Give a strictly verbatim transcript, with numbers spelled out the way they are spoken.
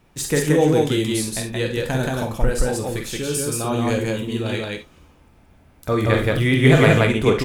schedule all the games and they, they kind of compress all the fixtures. So now you have maybe like oh you have you you have like like into a